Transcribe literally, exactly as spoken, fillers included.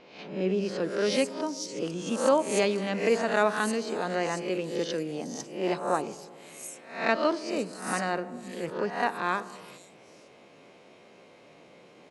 Visto el proyecto, se licitó y hay una empresa trabajando y llevando adelante veintiocho viviendas, de las cuales catorce van a dar respuesta a